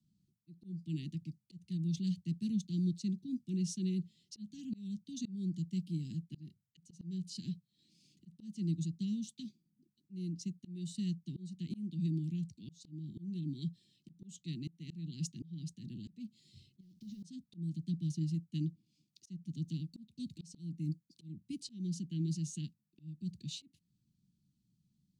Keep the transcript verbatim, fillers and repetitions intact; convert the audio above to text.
kumppaneita, ketkä voisi lähteä perustamaan, mutta siinä kumppanissa niin siellä tarvii olla tosi monta tekijää, että, ne, että se mätsää. Et paitsi niin kuin se tausta, niin sitten myös se, että on sitä intohimoa ratkoa samaa ongelmaa ja puskea niiden erilaisten haasteiden läpi. Ja tosiaan sattumalta tapasin sitten, sitten tota, Kotkassa oltiin pitsaamassa tämmöisessä Kotka Ship